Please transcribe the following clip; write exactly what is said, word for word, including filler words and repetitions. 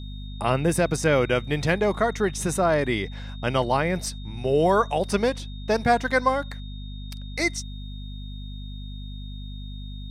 On this episode of Nintendo Cartridge Society, an alliance more ultimate than Patrick and Mark? It's